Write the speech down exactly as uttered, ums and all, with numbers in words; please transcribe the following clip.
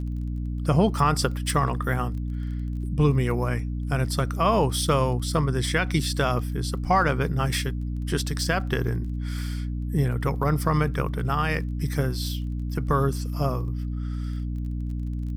The whole concept of charnel ground blew me away. And it's like, oh, so some of this yucky stuff is a part of it, and I should just accept it and, you know, don't run from it, don't deny it, because the birth of